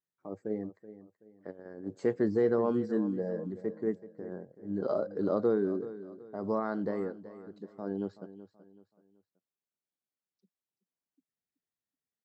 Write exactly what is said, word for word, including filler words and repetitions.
حرفيًا. آآ أنت شايف إزاي ده رمز ل لفكرة إن الق القدر عبارة عن دايرة بتلف حوالين نفسها؟